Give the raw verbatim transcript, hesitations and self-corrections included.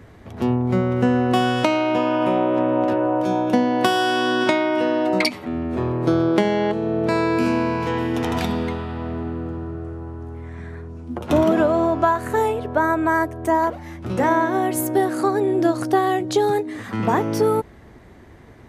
برو بخیر به مکتب درس بخون دختر جان، با تو